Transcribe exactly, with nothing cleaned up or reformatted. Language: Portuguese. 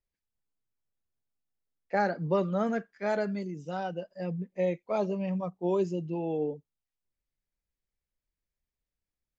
Cara, banana caramelizada é, é quase a mesma coisa do.